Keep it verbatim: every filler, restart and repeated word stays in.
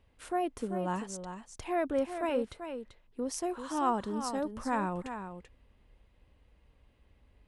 afraid to the last, terribly afraid. You were so hard and so proud.